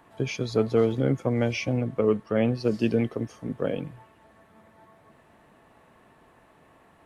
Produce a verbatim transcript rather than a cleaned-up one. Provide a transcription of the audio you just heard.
This shows that there is no information about brains that didn't come from brain.